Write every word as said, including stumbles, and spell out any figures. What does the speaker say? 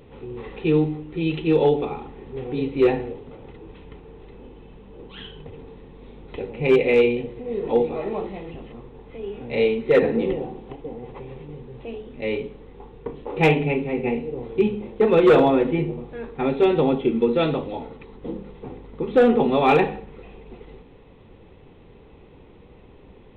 Q P Q over B C 咧，就 K A over A 即係等於 A K K K K， 咦一模一樣喎，係咪先？係咪相同？我全部相同喎。咁相同嘅話咧？